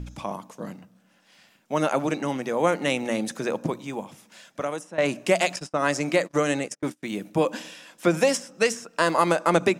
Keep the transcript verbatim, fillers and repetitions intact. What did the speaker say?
park run. One that I wouldn't normally do. I won't name names because it'll put you off. But I would say get exercising, get running, it's good for you. But for this, this um, I'm, a, I'm a big